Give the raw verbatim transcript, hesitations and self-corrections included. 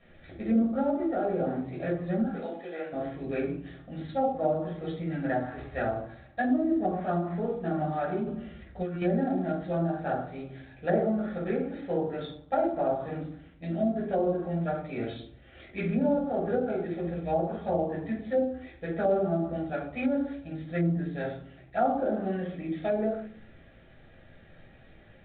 Die Democratische Alliansie is dringend optreden na voegen om swak watervoorziening reg te stel. Inwoners van Frankfurt, Namahari, Kolene en Natswana-Sassi lei onder gebrek bevolkers, pypwagens en onbetaalde kontrakteurs. Die D A sal druk uitoefen vir watergehalte toetse, betaling aan kontrakteurs en streng toesig. Elke inwoner verdien veilig